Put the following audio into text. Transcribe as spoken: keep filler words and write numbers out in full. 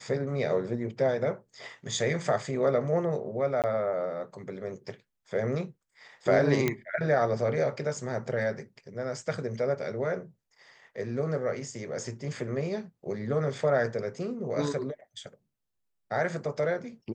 فيلمي او الفيديو بتاعي ده مش هينفع فيه ولا مونو ولا كومبلمنتري، فاهمني؟ فقال لي ايه، امم. قال لي على طريقه كده اسمها تريادك، ان انا استخدم ثلاث الوان، اللون الرئيسي يبقى ستين في المية واللون الفرعي ثلاثين واخر لون عشرة. عارف انت الطريقه دي؟